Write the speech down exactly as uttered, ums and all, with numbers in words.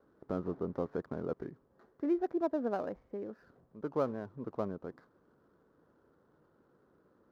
spędzę ten czas jak najlepiej. Czyli zaklimatyzowałeś się już? Dokładnie, dokładnie tak.